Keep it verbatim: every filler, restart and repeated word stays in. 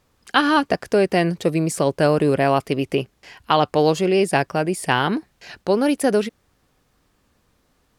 Aha, tak to je ten, čo vymyslel teóriu relativity. Ale položil jej základy sám? Ponoriť sa do